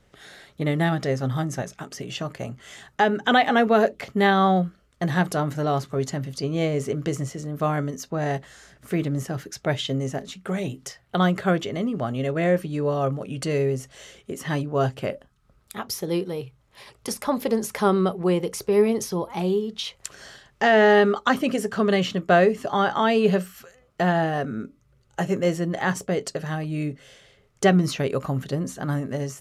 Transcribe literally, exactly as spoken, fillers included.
You know, nowadays on hindsight, it's absolutely shocking. Um, and I and I work now and have done for the last probably ten, fifteen years in businesses and environments where freedom and self-expression is actually great. And I encourage it in anyone, you know, wherever you are and what you do is it's how you work it. Absolutely. Does confidence come with experience or age? Um, I think it's a combination of both. I, I have, um, I think there's an aspect of how you demonstrate your confidence, and I think there's